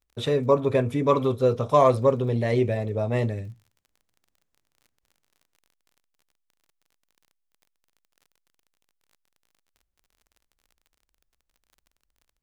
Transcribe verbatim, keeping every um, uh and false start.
شايف برضو كان في برضو ت- تقاعس برضو من اللعيبه يعني بامانه يعني.